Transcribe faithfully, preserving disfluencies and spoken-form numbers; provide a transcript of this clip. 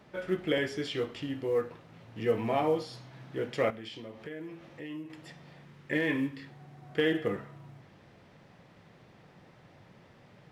That replaces your keyboard, your mouse, your traditional pen, ink, and paper.